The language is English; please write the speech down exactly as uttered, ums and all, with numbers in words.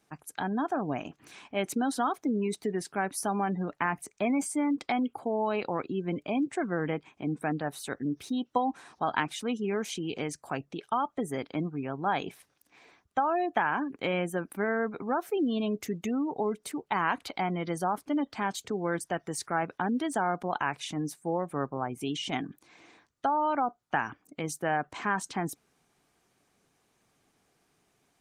That's another way. It's most often used to describe someone who acts innocent and coy or even introverted in front of certain people, while actually he or she is quite the opposite in real life. 떨다 is a verb roughly meaning to do or to act, and it is often attached to words that describe undesirable actions for verbalization. 떨었다 is the past tense